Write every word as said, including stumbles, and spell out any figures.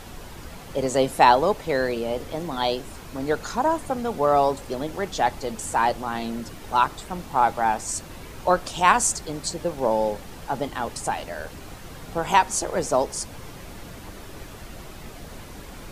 It is a fallow period in life when you're cut off from the world, feeling rejected, sidelined, blocked from progress, or cast into the role of an outsider. Perhaps it results